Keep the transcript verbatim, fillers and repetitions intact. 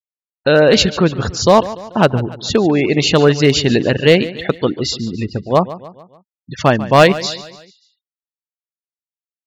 آه ايش الكود باختصار؟ هذا هو. تسوي initialization للاري، تحط الاسم اللي تبغاه define byte